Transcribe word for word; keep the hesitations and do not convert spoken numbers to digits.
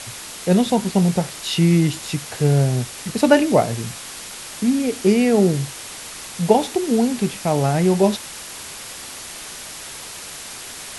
Eu não sou uma pessoa muito artística, eu sou da linguagem. E eu gosto muito de falar e eu gosto